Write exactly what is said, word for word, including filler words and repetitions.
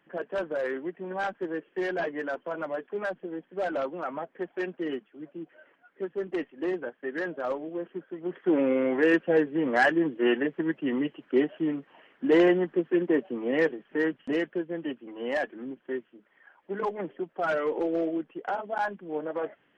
khathazayo ukuthi nxa sebesela ke laphana bacina sebesiba la kungama percentage ukuthi percentage leza sebenza ukwehlisa ubuhlungu be-H I V ngale indlela esibuthi yi-mitigation, lenye percentage nge-research, le percentage nge-administration. Kulokungihluphayo okokuthi abantu bona